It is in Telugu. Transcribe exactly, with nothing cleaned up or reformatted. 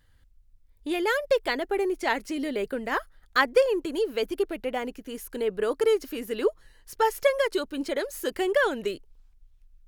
ఎలాంటి కనపడని ఛార్జీలు లేకుండా అద్దె ఇంటిని వెతికి పెట్టడానికి తీసుకునే బ్రోకరేజ్ ఫీజులు స్పష్టంగా చూపించడం సుఖంగా ఉంది.